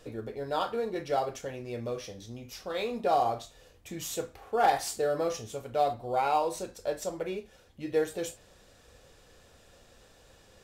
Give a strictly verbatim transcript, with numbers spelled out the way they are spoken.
but you're not doing a good job of training the emotions. And you train dogs to suppress their emotions. So if a dog growls at, at somebody, you, there's there's